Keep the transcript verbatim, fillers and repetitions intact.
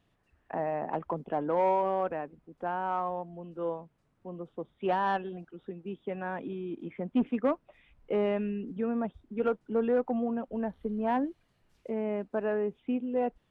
eh, al contralor, a diputados, mundo, mundo social, incluso indígena y, y científico. Eh, yo me imagino, yo lo, lo leo como una, una señal eh, para decirle a